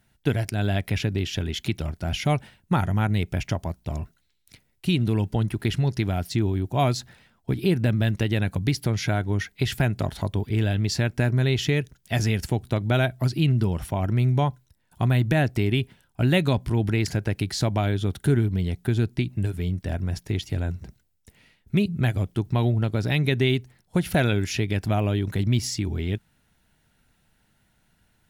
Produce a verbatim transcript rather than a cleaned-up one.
Töretlen lelkesedéssel és kitartással, mára már népes csapattal. Kiinduló pontjuk és motivációjuk az, hogy érdemben tegyenek a biztonságos és fenntartható élelmiszertermelésért, ezért fogtak bele az indoor farmingba, amely beltéri, a legapróbb részletekig szabályozott körülmények közötti növénytermesztést jelent. Mi megadtuk magunknak az engedélyt, hogy felelősséget vállaljunk egy misszióért,